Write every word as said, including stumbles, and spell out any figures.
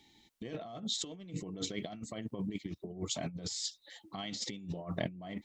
There are so many folders like unfiled public reports and this Einstein bot and my